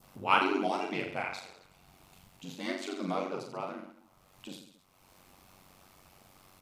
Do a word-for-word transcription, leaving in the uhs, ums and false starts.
Why do you want to be a pastor? Just answer the motives, brother. Just